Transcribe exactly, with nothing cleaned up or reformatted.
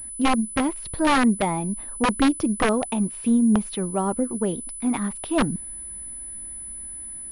Your best plan, then, will be to go and see Mister Robert Waite and ask him.